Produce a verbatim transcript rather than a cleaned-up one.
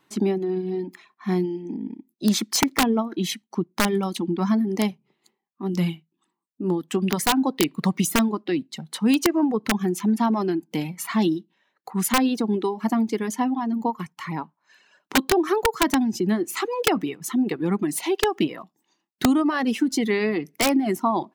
지면은 한 이십칠 달러, 이십구 달러 정도 하는데, 어, 네. 뭐 좀 더 싼 것도 있고 더 비싼 것도 있죠. 저희 집은 보통 한 삼, 사만 원대 사이, 그 사이 정도 화장지를 사용하는 것 같아요. 보통 한국 화장지는 삼 겹이에요. 삼 겹. 여러분 세 겹이에요. 두루마리 휴지를 떼내서